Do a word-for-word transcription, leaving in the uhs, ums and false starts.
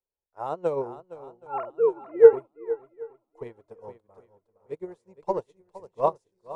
I know, I know, I know. Quavered the old man, vigorously polishing his glasses.